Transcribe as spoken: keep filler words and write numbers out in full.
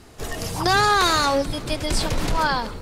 Non, vous étiez deux sur moi.